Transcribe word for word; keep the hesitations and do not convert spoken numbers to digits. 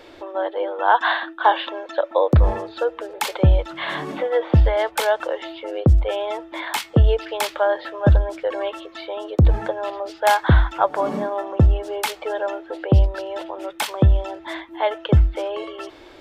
karşınızda olduğumuzu bildirir. Size Burak Özçivit'in yepyeni paylaşımlarını görmek için YouTube kanalımıza abone olmayı ve videolarımızı beğenmeyi unutmayın. Herkese iyi